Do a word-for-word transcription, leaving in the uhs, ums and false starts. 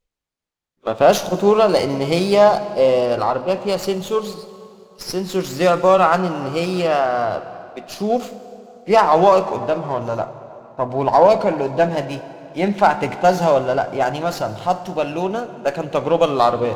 ما فيهاش خطورة لأن هي آه، العربية فيها سنسورز. السنسورز دي عبارة عن إن هي بتشوف فيها عوائق قدامها ولا لأ. طب والعوائق اللي قدامها دي ينفع تجتازها ولا لأ؟ يعني مثلا حطوا بالونة، ده كان تجربة للعربية،